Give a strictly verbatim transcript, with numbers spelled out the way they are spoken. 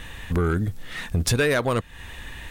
Berg, and today I want to